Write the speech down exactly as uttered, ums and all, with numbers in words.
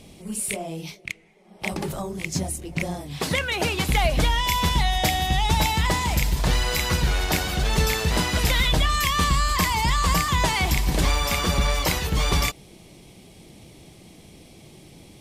We say, and we've only just begun. Let me hear you say, yeah!